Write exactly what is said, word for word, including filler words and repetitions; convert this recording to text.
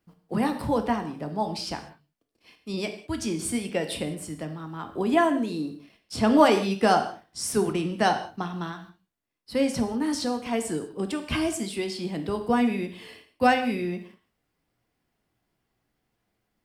我要扩大你的梦想。你不仅是一个全职的妈妈，我要你成为一个属灵的妈妈。所以从那时候开始，我就开始学习很多关于关于